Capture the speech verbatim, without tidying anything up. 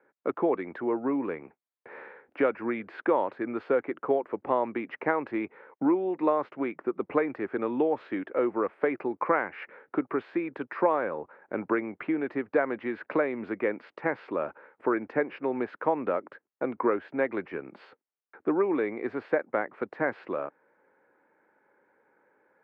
according to a ruling. Judge Reed Scott in the Circuit Court for Palm Beach County ruled last week that the plaintiff in a lawsuit over a fatal crash could proceed to trial and bring punitive damages claims against Tesla for intentional misconduct and gross negligence. The ruling is a setback for Tesla.